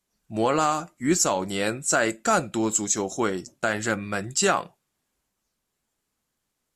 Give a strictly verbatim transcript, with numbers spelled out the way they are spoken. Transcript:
摩拉于早年在干多足球会担任门将。